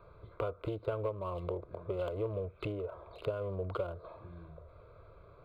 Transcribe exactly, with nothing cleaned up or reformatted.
papi cyangwa mambo yo mu mupira cyangwa mu bwana